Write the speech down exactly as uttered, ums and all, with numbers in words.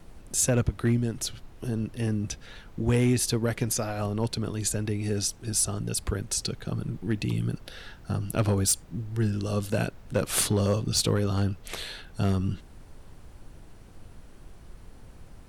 set up agreements and and ways to reconcile, and ultimately sending his his son, this prince, to come and redeem. And um, I've always really loved that that flow of the storyline. Um,